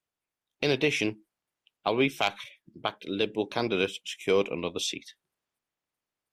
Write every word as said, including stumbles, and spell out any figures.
In addition, Al-Wefaq-backed Liberal candidate secured another seat.